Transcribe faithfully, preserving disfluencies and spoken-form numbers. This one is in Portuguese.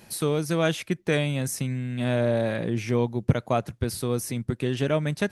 Pessoas eu acho que tem, assim, é, jogo para quatro pessoas, assim, porque geralmente é